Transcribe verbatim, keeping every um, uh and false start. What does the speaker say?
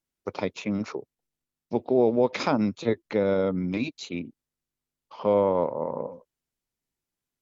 不太清楚。不过我看这个媒体和